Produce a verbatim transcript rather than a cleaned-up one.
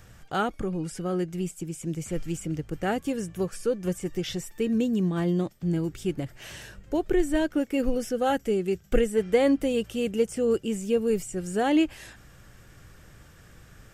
а проголосували двісті вісімдесят вісім депутатів з двохсот двадцяти шести мінімально необхідних. Попри заклики голосувати від президента, який для цього і з'явився в залі,